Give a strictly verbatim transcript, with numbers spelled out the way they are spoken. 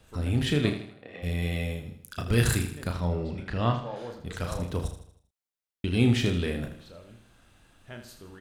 חיים שלי. הבכי, ככה הוא נקרא, נלקח מתוך שירים של